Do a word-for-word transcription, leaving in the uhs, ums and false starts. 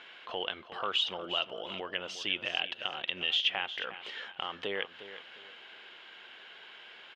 and personal level, and we're going to see that uh, in this chapter. Um, there.